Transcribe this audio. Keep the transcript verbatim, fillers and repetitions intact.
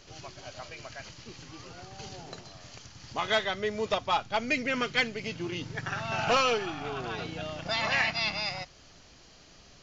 Oh, makan, kambing makan. Maka kambing muntah pak. Kambing dia makan pergi curi. Hei.